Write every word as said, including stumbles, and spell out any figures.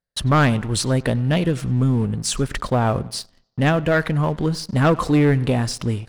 His mind was like a night of moon and swift clouds, now dark and hopeless, now clear and ghastly.